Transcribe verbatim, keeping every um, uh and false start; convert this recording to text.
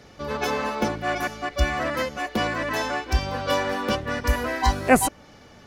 Essa